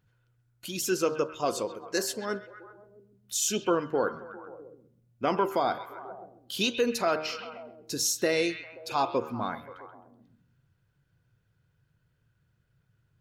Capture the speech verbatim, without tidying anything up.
pieces of the puzzle, but this one, super important. Number five, keep in touch to stay top of mind.